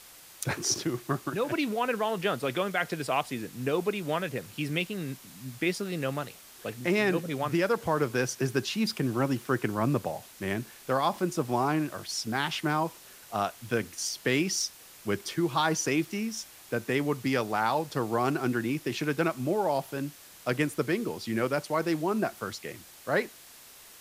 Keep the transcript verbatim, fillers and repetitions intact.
That's too right. Nobody wanted Ronald Jones. Like going back to this offseason, nobody wanted him. He's making basically no money. Like and nobody wanted the him. Other part of this is the Chiefs can really freaking run the ball, man. Their offensive line are smash mouth. Uh, the space with two high safeties that they would be allowed to run underneath. They should have done it more often against the Bengals. You know, that's why they won that first game, right?